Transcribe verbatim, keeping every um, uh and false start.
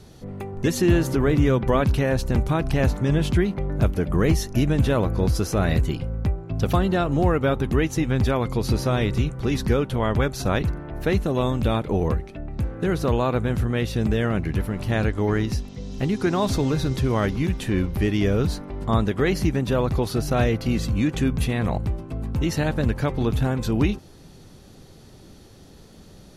This is the radio broadcast and podcast ministry of the Grace Evangelical Society. To find out more about the Grace Evangelical Society, please go to our website, faith alone dot org. There's a lot of information there under different categories, and you can also listen to our YouTube videos on the Grace Evangelical Society's YouTube channel. These happen a couple of times a week.